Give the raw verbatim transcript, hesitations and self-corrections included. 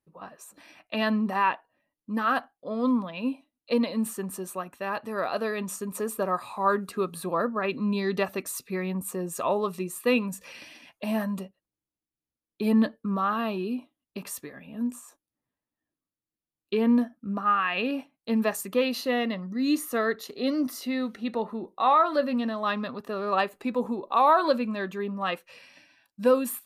It was. And that not only in instances like that, there are other instances that are hard to absorb, right? Near-death experiences, all of these things. And in my experience, in my investigation and research into people who are living in alignment with their life, people who are living their dream life, those